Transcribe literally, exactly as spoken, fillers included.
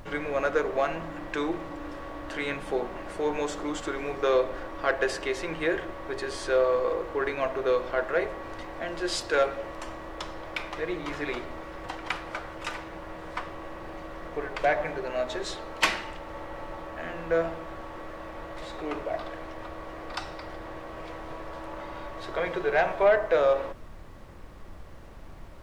remove another one, two, three and four. Four more screws to remove the hard disk casing here, which is uh, holding on to the hard drive, and just uh, very easily put it back into the notches and uh, screw it back. So coming to the RAM part, uh,